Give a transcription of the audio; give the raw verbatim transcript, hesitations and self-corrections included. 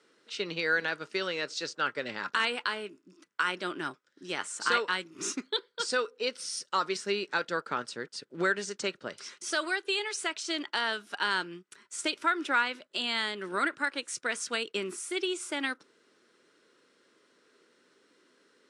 here, and I have a feeling that's just not going to happen. I, I, I don't know. Yes. So, I, I so it's obviously outdoor concerts. Where does it take place? So we're at the intersection of um, State Farm Drive and Rohnert Park Expressway in City Center.